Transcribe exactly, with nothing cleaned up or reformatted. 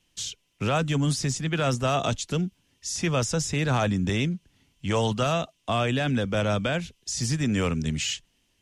Radyomun sesini biraz daha açtım. Sivas'a seyir halindeyim. Yolda ailemle beraber sizi dinliyorum demiş.